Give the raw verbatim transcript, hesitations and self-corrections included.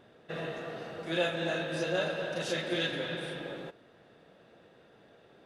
Görevlilerimize de teşekkür ediyoruz.